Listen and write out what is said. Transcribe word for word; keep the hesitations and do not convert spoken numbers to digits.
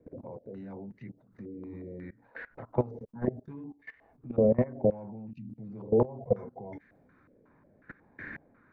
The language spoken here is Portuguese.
ou tem algum tipo de preconceito, não é? Com algum tipo de roupa, com